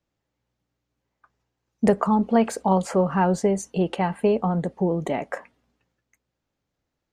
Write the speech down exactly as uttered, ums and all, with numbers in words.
The complex also houses a cafe on the pool deck.